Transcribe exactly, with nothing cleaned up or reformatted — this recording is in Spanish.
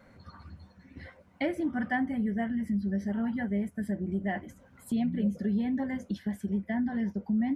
Es importante ayudarles en su desarrollo de estas habilidades, siempre instruyéndoles y facilitándoles documentos